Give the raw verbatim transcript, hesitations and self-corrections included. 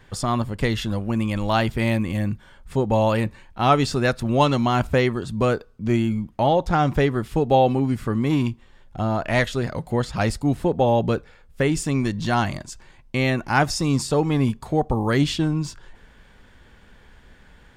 personification of winning in life and in football. And obviously that's one of my favorites, but the all-time favorite football movie for me, uh, actually, of course, High School Football, but Facing the Giants. And I've seen so many corporations